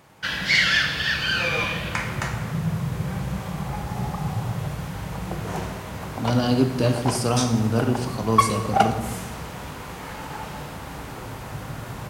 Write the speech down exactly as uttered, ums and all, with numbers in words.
انا جبت اخر الصراحه من المدرب، فخلاص يعني قررت